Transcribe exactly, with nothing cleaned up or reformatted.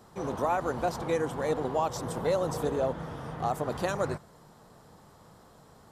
The driver, investigators were able to watch some surveillance video uh, from a camera that